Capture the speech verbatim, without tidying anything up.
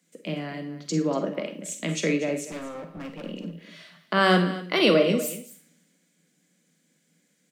and do all the things. I'm sure you guys know my pain. Um, anyways,